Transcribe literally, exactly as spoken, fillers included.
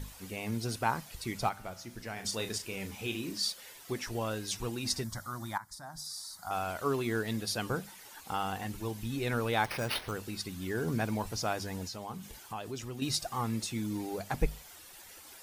Games is back to talk about Supergiant's latest game, Hades, which was released into early access uh, earlier in December, uh, and will be in early access for at least a year, metamorphosizing and so on. Uh, it was released onto Epic